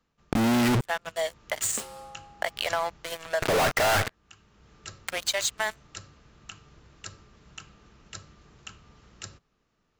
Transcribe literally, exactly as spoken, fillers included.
family this, like, you know, being the like a prejudgment.